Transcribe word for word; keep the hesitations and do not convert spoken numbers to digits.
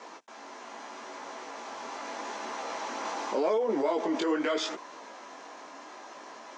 Hello and welcome to Industrial.